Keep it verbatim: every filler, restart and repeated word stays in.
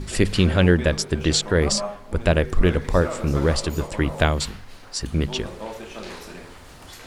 fifteen hundred, that's the disgrace, but that I put it apart from the rest of the three thousand, said Mitya.